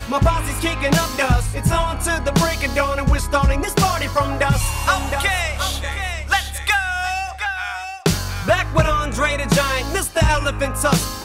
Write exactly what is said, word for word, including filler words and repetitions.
My posse's kicking up dust. It's on to the break of dawn, and we're starting this party from dusk. Okay, okay, let's go. Back with Andre the Giant, Mister Elephant Tusk.